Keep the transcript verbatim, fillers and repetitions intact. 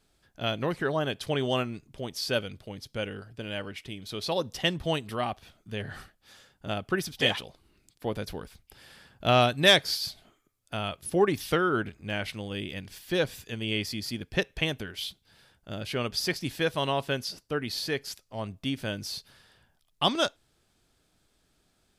Uh, North Carolina at twenty-one point seven points better than an average team. So a solid ten-point drop there. Uh, pretty substantial yeah. for what that's worth. Uh, next, uh, forty-third nationally and fifth in the A C C, the Pitt Panthers. Uh, showing up sixty-fifth on offense, thirty-sixth on defense. I'm going to